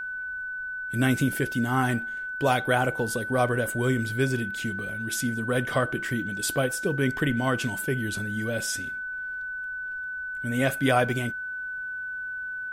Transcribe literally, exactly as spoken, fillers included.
In nineteen fifty-nine, black radicals like Robert F. Williams visited Cuba and received the red carpet treatment despite still being pretty marginal figures on the U S scene. When the F B I began